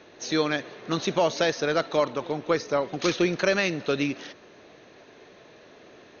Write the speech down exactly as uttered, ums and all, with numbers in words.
non si possa essere d'accordo con questo, con questo incremento di